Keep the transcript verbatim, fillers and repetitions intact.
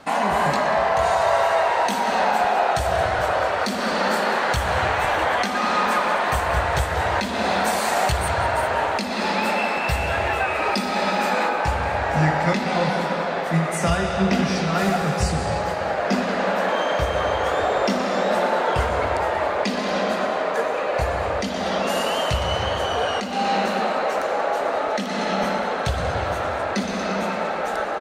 Ihr könnt auch in Zeitlupe schneiden dazu.